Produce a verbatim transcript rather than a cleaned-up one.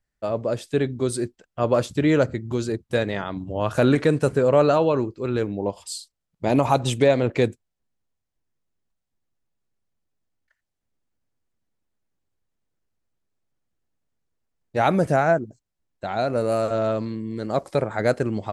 ابقى اشتري الجزء الت... ابقى اشتري لك الجزء التاني يا عم، وهخليك انت تقراه الاول وتقول لي الملخص، مع انه محدش بيعمل كده. يا عم تعالى، تعالى، ده من اكتر الحاجات